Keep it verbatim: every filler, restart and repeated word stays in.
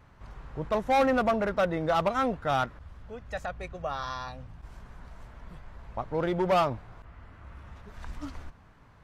Ku teleponin abang dari tadi, nggak abang angkat. Ku cas H P ku bang. empat puluh ribu bang.